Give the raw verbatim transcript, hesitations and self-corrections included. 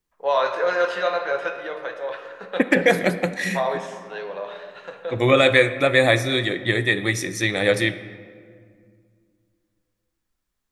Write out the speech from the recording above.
哇，要要去到那边特地要拍照，妈会死哎、我了。不过那边那边还是有有一点危险性的，要去